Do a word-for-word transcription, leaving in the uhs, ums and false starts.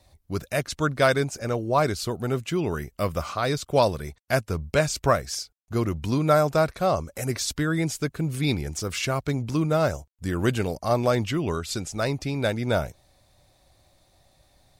With expert guidance and a wide assortment of jewelry of the highest quality at the best price. Go to Blue Nile dot com and experience the convenience of shopping Blue Nile, the original online jeweler since nineteen ninety-nine.